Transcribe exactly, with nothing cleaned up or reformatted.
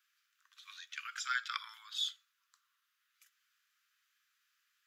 So sieht die Rückseite aus.